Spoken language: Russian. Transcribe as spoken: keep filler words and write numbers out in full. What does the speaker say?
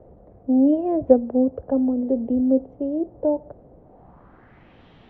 Незабудка, мой любимый цветок.